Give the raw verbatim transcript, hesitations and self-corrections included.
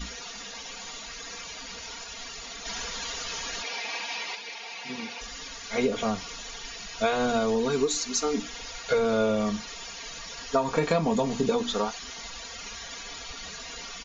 مم. حقيقة فعلا. آه والله بص مثلا، آه لا هو كده كده الموضوع مفيد قوي بصراحة.